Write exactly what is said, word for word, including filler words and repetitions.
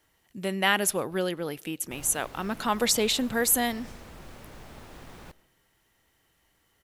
then that is what really, really feeds me. So I'm a conversation person.